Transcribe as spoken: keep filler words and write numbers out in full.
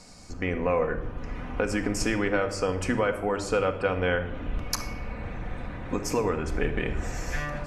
is being lowered. As you can see, we have some two by fours set up down there. Let's lower this baby.